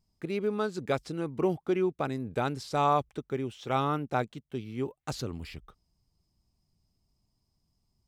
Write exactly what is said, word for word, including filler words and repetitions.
کرٛیٖبہِ منٛز گژھنہٕ برٛونٛہہ کٔرِو پنٕنۍ دَنٛد صاف تہٕ کٔرِو سرٛان تاکہ تُہۍ ییٖیوٕ اصل مُشک۔